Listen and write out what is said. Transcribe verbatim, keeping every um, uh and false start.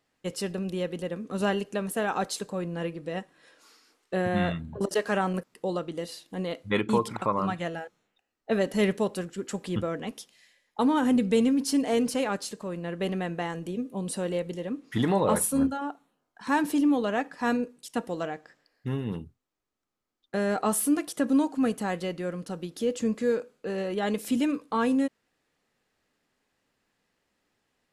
geçirdim diyebilirim. Özellikle mesela açlık oyunları gibi. Ee, Hmm. Alacakaranlık olabilir. Hani Harry ilk Potter aklıma falan. gelen. Evet, Harry Potter ço- çok iyi bir örnek. Ama hani benim için en şey açlık oyunları. Benim en beğendiğim, onu söyleyebilirim. Film olarak mı? Aslında hem film olarak hem kitap olarak. Hmm. Ee, aslında kitabını okumayı tercih ediyorum tabii ki. Çünkü e, yani film aynı